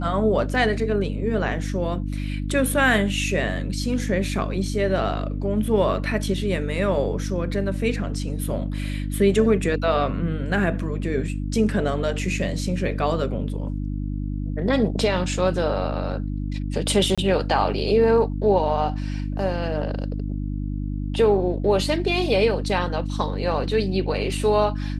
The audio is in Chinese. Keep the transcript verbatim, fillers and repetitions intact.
能我在的这个领域来说，就算选薪水少一些的工作，它其实也没有说真的非常轻松，所以就会觉得，嗯，那还不如就有尽可能的去选薪水高的工作。那你这样说的，说确实是有道理，因为我，呃。就我身边也有这样的朋友，就以为说